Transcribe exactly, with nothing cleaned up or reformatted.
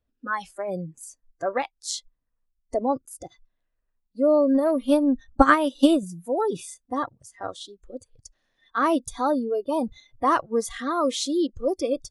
My friends, the wretch, the monster, you'll know him by his voice. That was how she put it. I tell you again, that was how she put it.